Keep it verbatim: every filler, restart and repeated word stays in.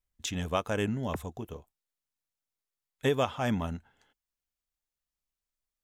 cineva care nu a făcut-o. Eva Hyman